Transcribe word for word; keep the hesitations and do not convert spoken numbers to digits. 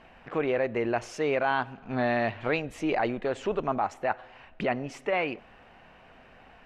Corriere della Sera, eh, Renzi aiuti al Sud, ma basta piagnistei.